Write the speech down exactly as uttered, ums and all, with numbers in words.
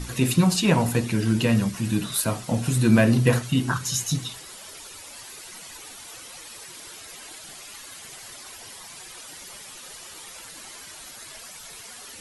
financière en fait que je gagne en plus de tout ça, en plus de ma liberté artistique.